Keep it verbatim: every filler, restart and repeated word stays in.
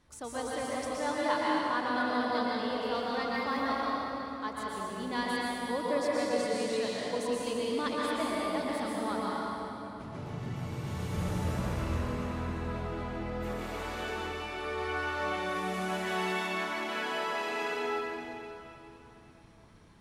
Sa Western Australia, para manood ng A F L Grand Final at sa Pilipinas, voters registration posibleng ma-extend ng isang buwan.